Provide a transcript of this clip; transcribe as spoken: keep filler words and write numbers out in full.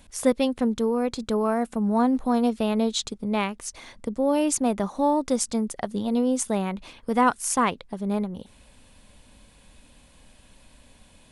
Slipping from door to door, from one point of vantage to the next, the boys made the whole distance of the enemy's land without sight of an enemy.